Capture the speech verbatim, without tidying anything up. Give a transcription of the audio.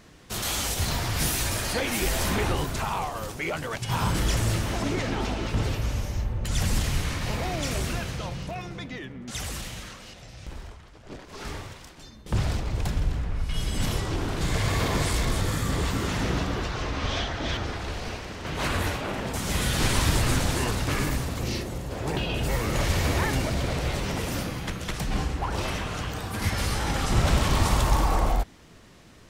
Radiant's middle tower be under attack. Here now. Oh, let the fun begin.